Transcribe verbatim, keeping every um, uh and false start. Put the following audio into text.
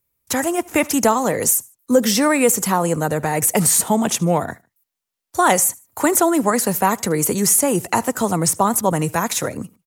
starting at fifty dollars, luxurious Italian leather bags, and so much more. Plus, Quince only works with factories that use safe, ethical, and responsible manufacturing.